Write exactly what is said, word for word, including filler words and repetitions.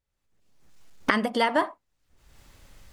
عندك لعبة؟